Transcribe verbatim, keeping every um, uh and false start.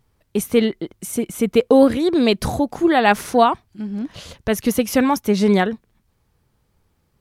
Et c'était, c'était horrible, mais trop cool à la fois. Mm-hmm. Parce que sexuellement, c'était génial.